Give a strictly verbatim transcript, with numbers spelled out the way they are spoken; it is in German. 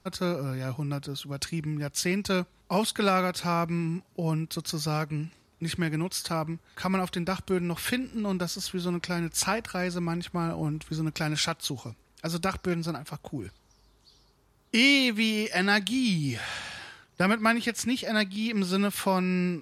Jahrhunderte, äh, Jahrhunderte ist übertrieben, Jahrzehnte ausgelagert haben und sozusagen nicht mehr genutzt haben, kann man auf den Dachböden noch finden und das ist wie so eine kleine Zeitreise manchmal und wie so eine kleine Schatzsuche. Also Dachböden sind einfach cool. E wie Energie. Damit meine ich jetzt nicht Energie im Sinne von